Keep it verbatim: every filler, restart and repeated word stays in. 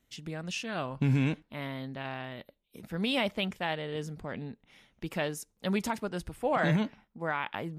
should be on the show. Mm-hmm. And uh, for me, I think that it is important because, and we've talked about this before, mm-hmm. where I, I